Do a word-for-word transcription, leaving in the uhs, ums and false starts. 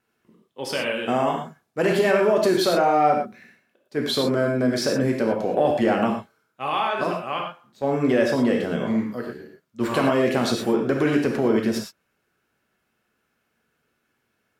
Och så är det... Ja, men det kan även vara typ sådär... Typ som en, när vi nu hittar vi på aphjärna. Ja, det är så. Ja. Sån grej, sån grej kan det vara. Mm, okay. Då kan man ju kanske få... Det beror lite på vilken...